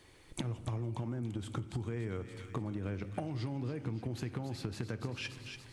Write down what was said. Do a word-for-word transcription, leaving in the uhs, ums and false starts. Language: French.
Alors parlons quand même de ce que pourrait, euh, comment dirais-je, engendrer comme conséquence cet accord